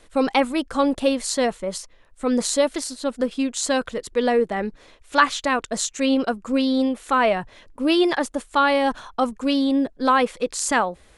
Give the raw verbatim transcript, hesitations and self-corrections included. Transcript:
From every concave surface, from the surfaces of the huge circlets below them, flashed out a stream of green fire, green as the fire of green life itself.